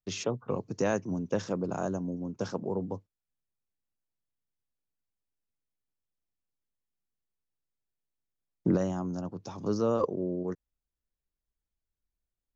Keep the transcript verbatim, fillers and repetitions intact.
الشفرة بتاعت منتخب العالم ومنتخب أوروبا. لا يا عم، ده أنا كنت حافظها و...